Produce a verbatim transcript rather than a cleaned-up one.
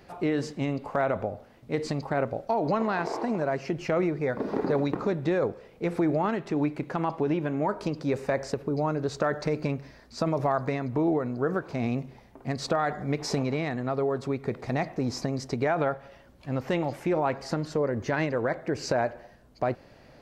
is incredible. It's incredible. Oh, one last thing that I should show you here that we could do. If we wanted to, we could come up with even more kinky effects if we wanted to start taking some of our bamboo and river cane and start mixing it in. In other words, we could connect these things together and the thing will feel like some sort of giant erector set by